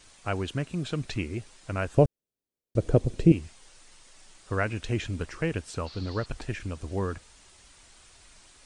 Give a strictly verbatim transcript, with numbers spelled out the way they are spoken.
I was making some tea, and I thought of a cup of tea. Her agitation betrayed itself in the repetition of the word.